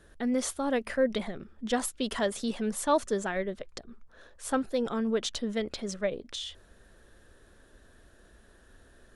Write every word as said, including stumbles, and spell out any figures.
And this thought occurred to him just because he himself desired a victim, something on which to vent his rage.